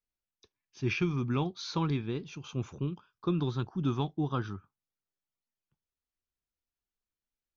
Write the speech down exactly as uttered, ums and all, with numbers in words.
Ses cheveux blancs s'enlevaient sur son front comme dans un coup de vent orageux.